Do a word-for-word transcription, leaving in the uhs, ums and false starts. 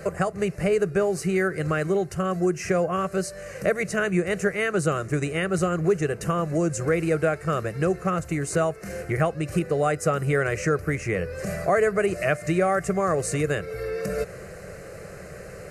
Help me pay the bills here in my little Tom Woods Show office every time you enter Amazon through the Amazon widget at tom woods radio dot com. At no cost to yourself, you help me keep the lights on here, and I sure appreciate it. All right, everybody, F D R tomorrow. We'll see you then.